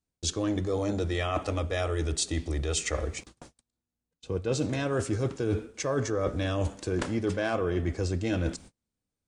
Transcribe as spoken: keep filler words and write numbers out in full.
is going to go into the Optima battery that's deeply discharged. So it doesn't matter if you hook the charger up now to either battery, because again, it's